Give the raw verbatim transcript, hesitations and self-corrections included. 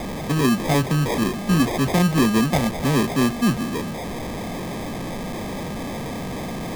因为开封是第十三届人大常委会副主任。